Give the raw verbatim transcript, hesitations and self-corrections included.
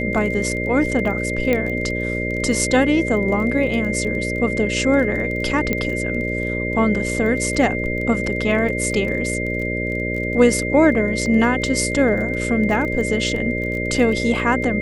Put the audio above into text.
by this Orthodox parent to study the longer answers of the shorter catechism on the third step of the garret stairs, with orders not to stir from that position till he had them